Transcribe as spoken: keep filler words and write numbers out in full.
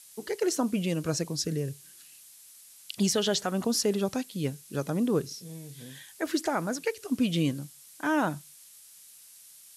O que é que eles estão pedindo para ser conselheira? Isso eu já estava em conselho de autarquia. Já estava em dois. Uhum. Eu fiz, tá, mas o que é que estão pedindo? Ah,